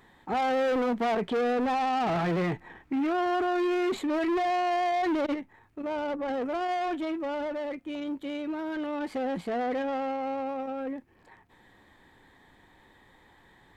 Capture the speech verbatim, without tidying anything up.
Айну паркенали, юру и швырляли, бабай враучей баберкинти ману сесаряли.